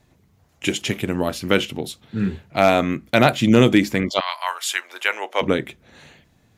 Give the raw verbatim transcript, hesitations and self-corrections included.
just chicken and rice and vegetables. Mm. Um, and actually, none of these things are, are assumed. The general public